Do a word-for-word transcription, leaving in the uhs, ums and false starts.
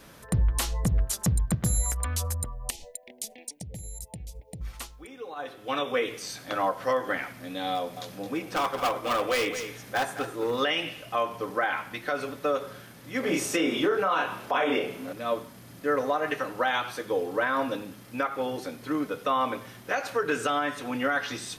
one oh eights in our program, and uh, when we talk about one oh eights, that's the length of the wrap, because with the U B C, you're not biting. Now, there are a lot of different wraps that go around the knuckles and through the thumb, and that's for design so when you're actually